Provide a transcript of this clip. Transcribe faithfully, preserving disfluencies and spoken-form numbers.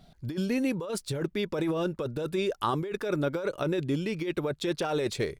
દિલ્હીની બસ ઝડપી પરિવહન પદ્ધતિ આંબેડકર નગર અને દિલ્હી ગેટ વચ્ચે ચાલે છે.